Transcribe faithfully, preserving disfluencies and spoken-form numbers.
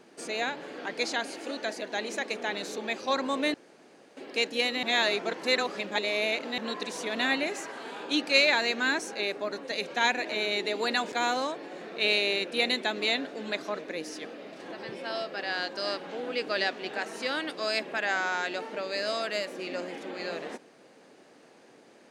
sea aquellas frutas y hortalizas que están en su mejor momento, que tienen hiperogénicos nutricionales y que además, eh, por estar eh, de buen ahogado, eh, tienen también un mejor precio. ¿Está pensado para todo público la aplicación o es para los proveedores y los distribuidores?